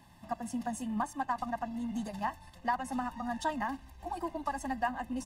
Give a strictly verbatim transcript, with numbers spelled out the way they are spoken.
Kapansin-pansing mas matapang na panindigan niya laban sa mga hakbangan China kung ikukumpara sa nagdaang administrasyon.